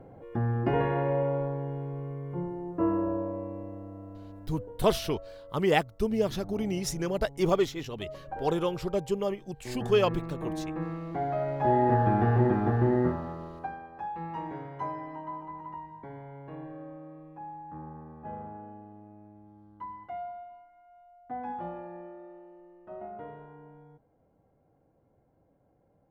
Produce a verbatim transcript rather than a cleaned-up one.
দুর্ধর্ষ! আমি একদমই আশা করিনি সিনেমাটা এভাবে শেষ হবে। পরের অংশটার জন্য আমি উৎসুক হয়ে অপেক্ষা করছি।